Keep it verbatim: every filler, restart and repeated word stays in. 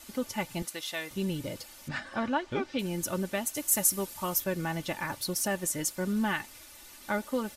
tech into the show if you need it. I would like your opinions on the best accessible password manager apps or services for a Mac. I recall a